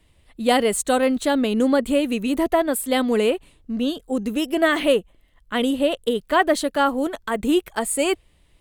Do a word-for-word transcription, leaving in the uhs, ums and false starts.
या रेस्टॉरंटच्या मेनूमध्ये विविधता नसल्यामुळे मी उद्विग्न आहे आणि हे एका दशकाहून अधिक असेच.